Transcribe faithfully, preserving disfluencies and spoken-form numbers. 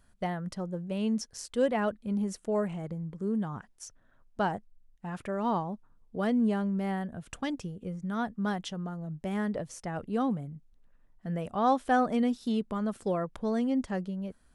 them till the veins stood out in his forehead in blue knots. But, after all, one young man of twenty is not much among a band of stout yeomen. And they all fell in a heap on the floor, pulling and tugging at